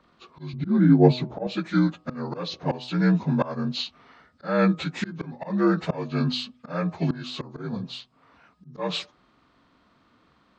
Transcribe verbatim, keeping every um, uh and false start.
whose duty was to prosecute and arrest Palestinian combatants and to keep them under intelligence and police surveillance, thus